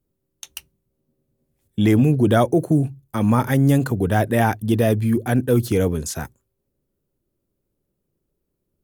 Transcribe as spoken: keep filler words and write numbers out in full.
Lemu guda uku amma an yanka guda ɗaya gida biyu an ɗauke rabinsa.